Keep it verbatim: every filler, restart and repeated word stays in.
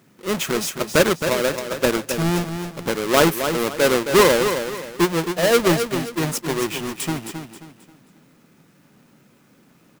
interest, a better product, a better team, a better life, or a better world, it will always be inspirational to you.